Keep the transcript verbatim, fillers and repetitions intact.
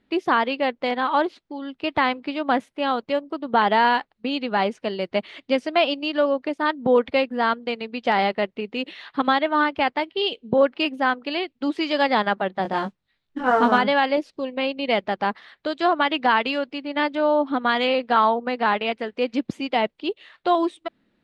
इतनी सारी करते हैं ना, और स्कूल के टाइम की जो मस्तियां होती है उनको दोबारा भी रिवाइज कर लेते हैं। जैसे मैं इन्हीं लोगों के साथ बोर्ड का एग्जाम देने भी जाया करती थी। हमारे वहाँ क्या था कि बोर्ड के एग्जाम के लिए दूसरी जगह जाना पड़ता था, हाँ हाँ। हमारे वाले स्कूल में ही नहीं रहता था। तो जो हमारी गाड़ी होती थी ना, जो हमारे गांव में गाड़ियां चलती है जिप्सी टाइप की, तो उसमें